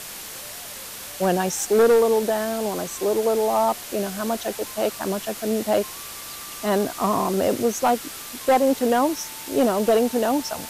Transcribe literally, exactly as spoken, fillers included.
When I slid a little down, when I slid a little up, you know, how much I could take, how much I couldn't take. And um, it was like getting to know, you know, getting to know someone.